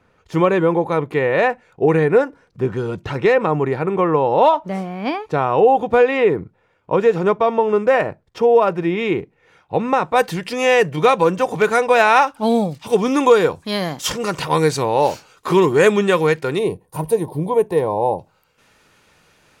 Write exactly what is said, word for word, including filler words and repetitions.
주말의 명곡과 함께 올해는 느긋하게 마무리하는 걸로. 네. 자, 오오구팔 님. 어제 저녁밥 먹는데 초 아들이 엄마 아빠 둘 중에 누가 먼저 고백한 거야? 오. 하고 묻는 거예요. 예. 순간 당황해서 그걸 왜 묻냐고 했더니 갑자기 궁금했대요.